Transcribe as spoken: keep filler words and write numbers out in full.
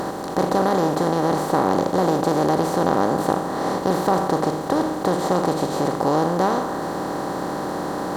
perché è una legge universale, la legge della risonanza, il fatto che tutto ciò che ci circonda